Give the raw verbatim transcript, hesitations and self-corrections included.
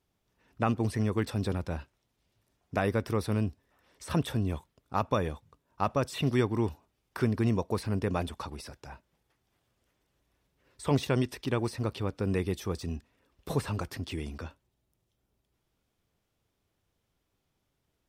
남동생역을 전전하다 나이가 들어서는 삼촌역, 아빠역, 아빠 친구역으로 근근히 먹고 사는데 만족하고 있었다. 성실함이 특기라고 생각해왔던 내게 주어진 포상 같은 기회인가?